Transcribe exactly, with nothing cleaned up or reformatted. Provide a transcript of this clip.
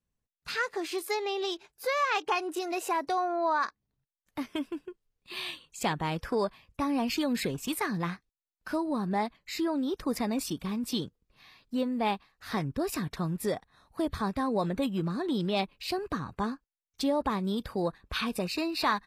它可是森林里最爱干净的小动物。小白兔当然是用水洗澡啦，可我们是用泥土才能洗干净，因为很多小虫子会跑到我们的羽毛里面生宝宝，只有把泥土拍在身上